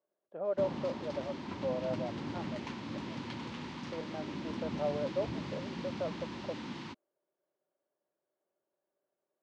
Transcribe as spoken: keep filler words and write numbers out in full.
Du hörde också elhögsvararen filmen Hyperpower Logic och Hyperpower Top.